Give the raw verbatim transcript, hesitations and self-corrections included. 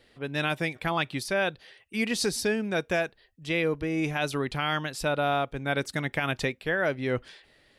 And then I think, kind of like you said, you just assume that that J O B has a retirement set up and that it's going to kind of take care of you.